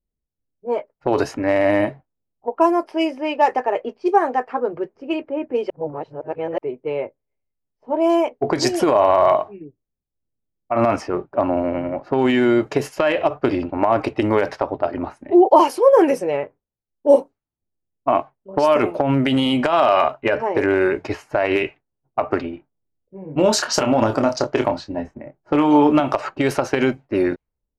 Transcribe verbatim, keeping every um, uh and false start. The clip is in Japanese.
ね、そうですね。他の追随が、だから一番が多分ぶっちぎりペイペイじゃん、もうマジの酒になっていて、それ僕実に、は、うん、あれなんですよ。あのーそういう決済アプリのマーケティングをやってたことありますね。お、あ、そうなんですね。お、まあ、とあるコンビニがやってる決済アプリ、うん、もしかしたらもうなくなっちゃってるかもしれないですね。それをなんか普及させるっていう